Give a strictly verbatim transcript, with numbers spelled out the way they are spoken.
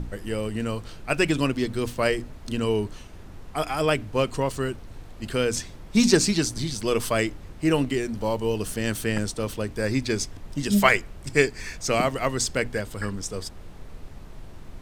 Yo, you know, I think it's going to be a good fight. You know, I, I like Bud Crawford because he just he just he just let a fight. He don't get involved with all the fanfare and stuff like that. He just he just fight. So I, I respect that for him and stuff.